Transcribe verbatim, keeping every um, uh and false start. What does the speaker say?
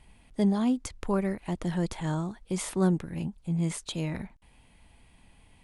The night porter at the hotel is slumbering in his chair.